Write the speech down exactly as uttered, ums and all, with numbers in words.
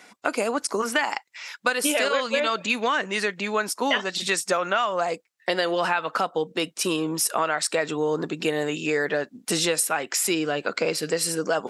okay, what school is that? But it's yeah, still, we're, we're, you know, D one. These are D one schools yeah. that you just don't know. Like, and then we'll have a couple big teams on our schedule in the beginning of the year to to just like see like, okay, so this is the level